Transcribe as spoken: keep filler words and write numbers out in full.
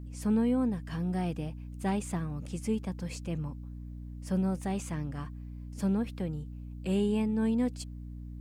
そのような考えで財産を築いたとしても、その財産がその人に永遠の命